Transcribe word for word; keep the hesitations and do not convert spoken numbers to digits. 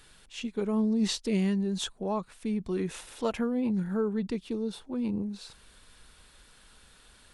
She could only stand and squawk feebly, fluttering her ridiculous wings.